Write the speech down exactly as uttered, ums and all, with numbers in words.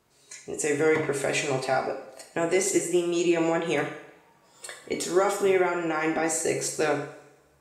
It's a very professional tablet. Now this is the medium one here. It's roughly around nine by six. The